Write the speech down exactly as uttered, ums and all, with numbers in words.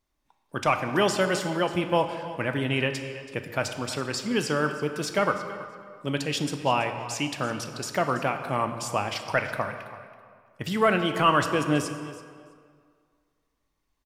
We're talking real service from real people whenever you need it. Get the customer service you deserve with Discover. Limitations apply. See terms at discover.com slash credit card. If you run an e-commerce business,